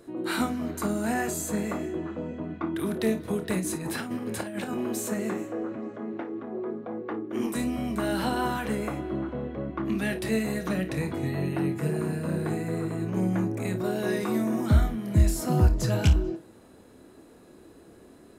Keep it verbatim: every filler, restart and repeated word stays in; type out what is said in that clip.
हम तो ऐसे टूटे फूटे से धम धड़म से दिन दहाड़े बैठे बैठे गिर गए मुंह के बल यूं हमने सोचा